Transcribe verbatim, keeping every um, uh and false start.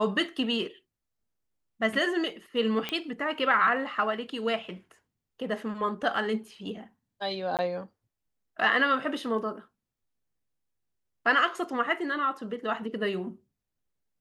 او بيت كبير، بس لازم في المحيط بتاعك يبقى على اللي حواليكي واحد كده في المنطقة اللي انت فيها. ايوه ايوه انا ما بحبش الموضوع ده، فانا اقصى طموحاتي ان انا اقعد في البيت لوحدي كده يوم.